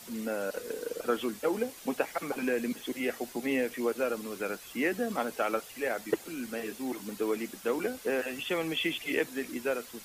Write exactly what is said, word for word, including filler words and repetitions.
رجل دوله متحمل لمسؤوليه حكوميه في وزاره من وزارات السياده، معناتها على اطلاع بكل ما يدور من دواليب الدوله. هشام المشيشي ابذل اداره